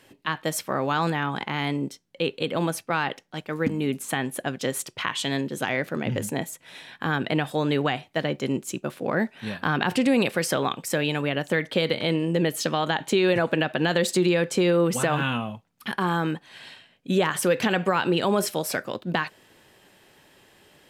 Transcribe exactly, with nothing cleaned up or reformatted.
at this for a while now, and it, it almost brought like a renewed sense of just passion and desire for my mm-hmm. business um, in a whole new way that I didn't see before yeah. um, after doing it for so long. So, you know, we had a third kid in the midst of all that too, and opened up another studio too. Wow. So, um, yeah, so it kind of brought me almost full circle back.